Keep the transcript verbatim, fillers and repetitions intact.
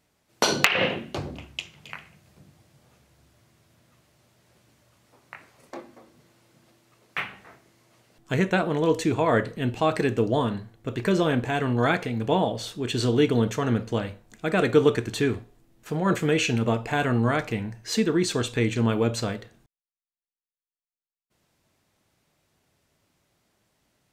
I hit that one a little too hard and pocketed the one, but because I am pattern racking the balls, which is illegal in tournament play, I got a good look at the two. For more information about pattern racking, see the resource page on my website.